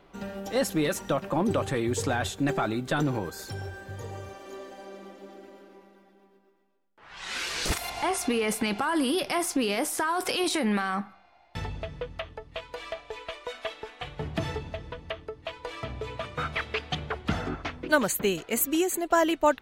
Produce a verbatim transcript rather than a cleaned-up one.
S B S dot come dot A you slash Nepali जानुहोस्। S B S Nepali S B S south एसियनमा। नमस्ते, S B S Nepali